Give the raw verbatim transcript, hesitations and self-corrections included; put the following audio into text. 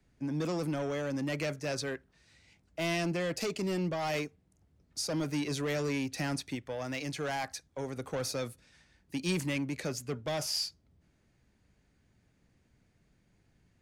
in the middle of nowhere in the Negev desert, and they're taken in by some of the Israeli townspeople, and they interact over the course of the evening because the bus